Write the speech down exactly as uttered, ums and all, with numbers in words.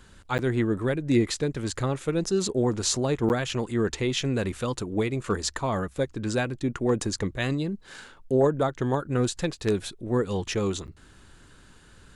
Either he regretted the extent of his confidences, or the slight irrational irritation that he felt at waiting for his car affected his attitude towards his companion, or Doctor Martineau's tentatives were ill-chosen.